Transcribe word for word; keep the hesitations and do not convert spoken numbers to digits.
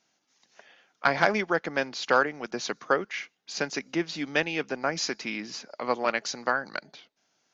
I highly recommend starting with this approach since it gives you many of the niceties of a Linux environment.